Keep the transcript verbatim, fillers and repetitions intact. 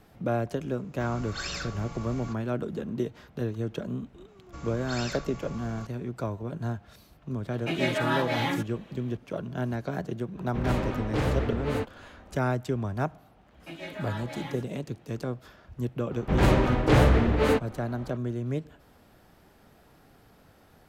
Ba chất lượng cao được kết nối cùng với một máy đo độ dẫn điện để được tiêu chuẩn với uh, các tiêu chuẩn uh, theo yêu cầu của bạn ha. Một chai được in xuống lô hạn sử dụng dung dịch chuẩn, anh là có hạn sử dụng năm năm kể từ ngày sản xuất đối với một chai chưa mở nắp. Bản giá trị tê đê ét thực tế cho nhiệt độ được in và chai năm trăm mi li lít.